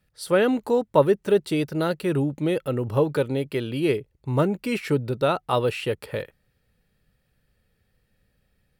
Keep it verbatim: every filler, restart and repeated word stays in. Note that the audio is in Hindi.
स्वयं को पवित्र चेतना के रूप में अनुभव करने के लिए मन की शुद्धता आवश्यक है।